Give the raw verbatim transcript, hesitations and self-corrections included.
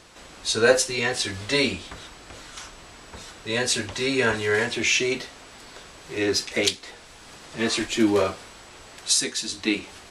So that's the answer D. The answer D on your answer sheet is eight. Answer to uh, six is D.